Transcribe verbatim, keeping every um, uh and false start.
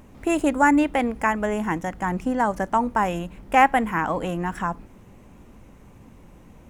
พี่คิดว่านี่เป็นการบริหารจัดการที่เราจะต้องไปแก้ปัญหาเอาเองนะครับ